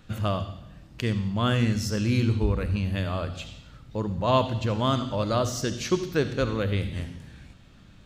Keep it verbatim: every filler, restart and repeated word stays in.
था कि माएँ जलील हो रही हैं आज और बाप जवान औलाद से छुपते फिर रहे हैं।